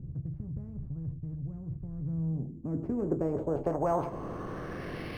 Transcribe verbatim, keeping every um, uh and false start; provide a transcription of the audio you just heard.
But the two banks listed, Wells Fargo, or two of the banks listed, Wells